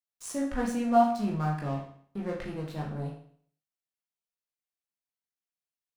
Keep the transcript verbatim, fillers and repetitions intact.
Sir Percy loved you, Marco, he repeated gently.